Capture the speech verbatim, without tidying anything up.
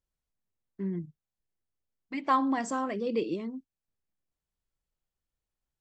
Ừ. Bê tông mà sao lại dây điện?